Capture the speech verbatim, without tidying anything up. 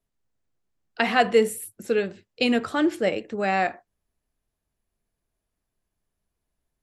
I had this sort of inner conflict where